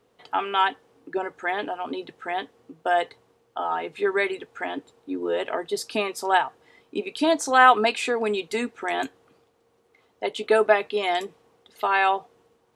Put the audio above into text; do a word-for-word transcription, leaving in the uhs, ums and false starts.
I'm not going to print. I don't need to print, but uh, if you're ready to print, you would, or just cancel out. If you cancel out, make sure when you do print that you go back in to File,